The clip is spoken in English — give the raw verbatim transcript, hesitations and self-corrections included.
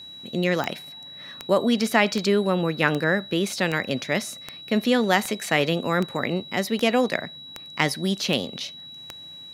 in your life. What we decide to do when we're younger, based on our interests, can feel less exciting or important as we get older, as we change.